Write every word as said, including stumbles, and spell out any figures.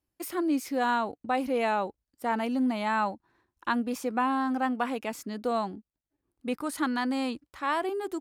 बे सान्नैसोआव बायह्रायाव जानाय लोंनायाव आं बेसेबां रां बाहायगासिनो दं, बेखौ सान्नानै थारैनो दुखु